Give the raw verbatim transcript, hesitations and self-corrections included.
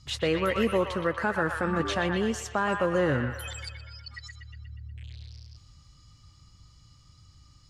they were able to recover from the Chinese spy balloon.